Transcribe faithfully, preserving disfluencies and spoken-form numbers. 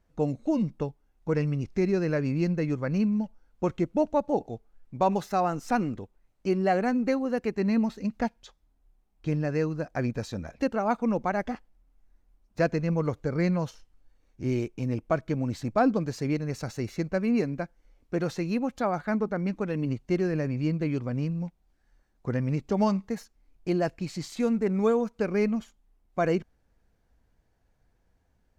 conjunto con el Ministerio de la Vivienda y Urbanismo, porque poco a poco vamos avanzando en la gran deuda que tenemos en Castro, que es la deuda habitacional. Este trabajo no para acá. Ya tenemos los terrenos eh, en el parque municipal, donde se vienen esas seiscientas viviendas, pero seguimos trabajando también con el Ministerio de la Vivienda y Urbanismo, con el ministro Montes, en la adquisición de nuevos terrenos para ir